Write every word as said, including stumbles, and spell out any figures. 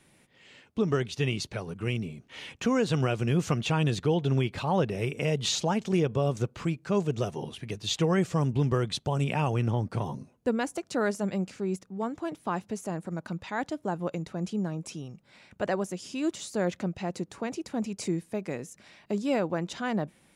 Bloomberg's Denise Pellegrini. Tourism revenue from China's Golden Week holiday edged slightly above the pre-COVID levels. We get the story from Bloomberg's Bonnie Au in Hong Kong. Domestic tourism increased one point five percent from a comparative level in twenty nineteen, but there was a huge surge compared to twenty twenty-two figures, a year when China